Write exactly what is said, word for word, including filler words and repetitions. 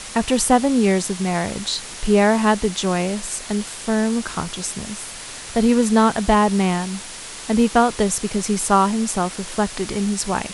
After seven years of marriage, Pierre had the joyous and firm consciousness that he was not a bad man, and he felt this because he saw himself reflected in his wife.